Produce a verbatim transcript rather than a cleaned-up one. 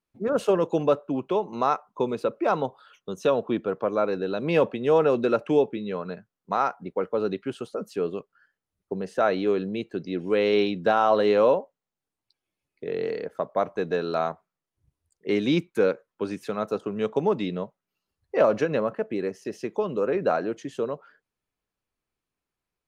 Io sono combattuto, ma come sappiamo non siamo qui per parlare della mia opinione o della tua opinione, ma di qualcosa di più sostanzioso. Come sai io il mito di Ray Dalio, che fa parte della elite posizionata sul mio comodino, e oggi andiamo a capire se secondo Ray Dalio ci sono